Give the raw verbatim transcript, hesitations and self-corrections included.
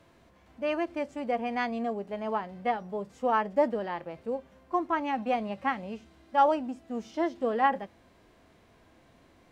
دەیەوێت تێچووی دەرهێنانی نەوت لە نێوان دە بۆ چواردە دۆلار بێت و کۆمپانیا بیانیەکانیش داوای بیست و شەش دۆلار دەکەن.